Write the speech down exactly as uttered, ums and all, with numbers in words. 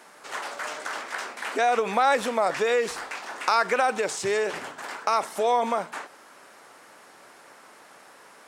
Quero mais uma vez agradecer a forma